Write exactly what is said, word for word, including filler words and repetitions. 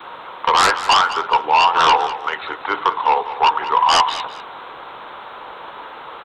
but I find that the long L makes it difficult for me to option.